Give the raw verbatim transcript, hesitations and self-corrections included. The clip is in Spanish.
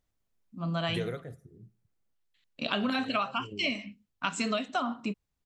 mandar Yo ahí. creo que sí. Eh, ¿Alguna vez Yo creo que trabajaste haciendo esto? Tipo,